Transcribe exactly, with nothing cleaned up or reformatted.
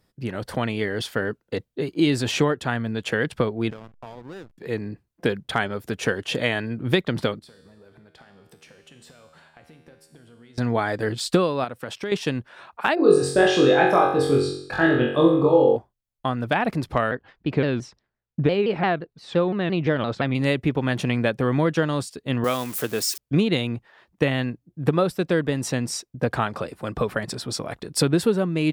you know, twenty years for it, it is a short time in the church, but we don't all live in the time of the church, and victims don't certainly live in the time of the church. And so I think that's there's a reason why there's still a lot of frustration. I was especially, I thought this was kind of an own goal on the Vatican's part, because they had so many journalists. I mean, they had people mentioning that there were more journalists in Rome for this meeting than the most that there had been since the conclave when Pope Francis was elected. So this was a major